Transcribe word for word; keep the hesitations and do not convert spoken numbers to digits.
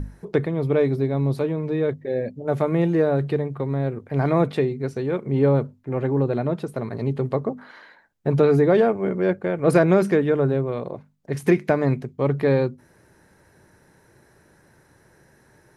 Pequeños breaks, digamos, hay un día que en la familia quieren comer en la noche y qué sé yo, y yo lo regulo de la noche hasta la mañanita un poco. Entonces digo, ya voy, voy a caer. O sea, no es que yo lo llevo estrictamente, porque